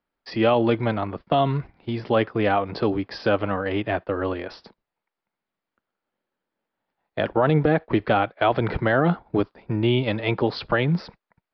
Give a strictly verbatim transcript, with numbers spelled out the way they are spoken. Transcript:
C L ligament on the thumb. He's likely out until week seven or eight at the earliest. At running back, we've got Alvin Kamara with knee and ankle sprains.